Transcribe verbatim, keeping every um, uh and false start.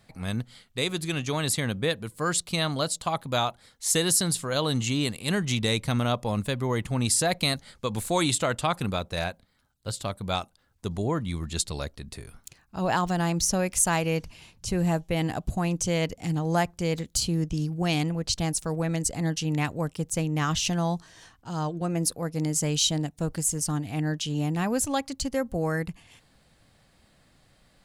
David's going to join us here in a bit, but first, Kim, let's talk about Citizens for L N G and Energy Day coming up on February twenty-second. But before you start talking about that, let's talk about the board you were just elected to. Oh, Alvin, I'm so excited to have been appointed and elected to the W I N, which stands for Women's Energy Network. It's a national uh, women's organization that focuses on energy, and I was elected to their board.